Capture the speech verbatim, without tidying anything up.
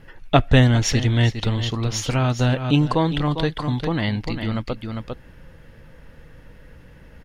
Appena si rimettono sulla strada, incontrano tre componenti di una pattuglia.